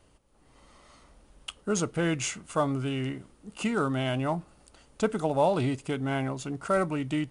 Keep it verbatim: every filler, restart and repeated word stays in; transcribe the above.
Here's a page from the Keyer manual, typical of all the Heathkit manuals, incredibly de